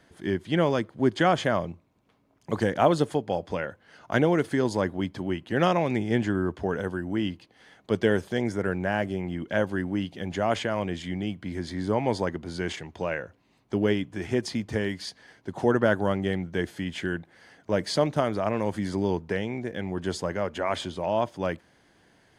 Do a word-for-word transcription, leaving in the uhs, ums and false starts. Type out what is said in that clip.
If, you know, like with Josh Allen, okay, I was a football player. I know what it feels like week to week. You're not on the injury report every week, but there are things that are nagging you every week, and Josh Allen is unique because he's almost like a position player. The way the hits he takes, the quarterback run game that they featured, like sometimes I don't know if he's a little dinged and we're just like, oh, Josh is off. Like